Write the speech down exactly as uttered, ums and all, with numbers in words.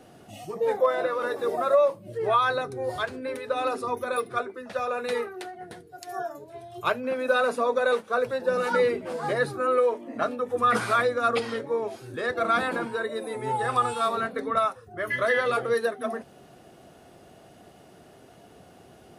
గుత్తి కోయలు ఎవరైతే ఉన్నారో వాళ్లకు అన్ని విధాల సౌకర్యాలు కల్పించాలని అన్ని విధాల సౌకర్యాలు కల్పించాలని నేషనల్ నందకుమార్ సాయి గారు మీకు లేఖ రాయడం జరిగింది. మీకేమన్నా కావాలంటే కూడా మేము ట్రైబల్ అడ్వైజర్ కమిటీ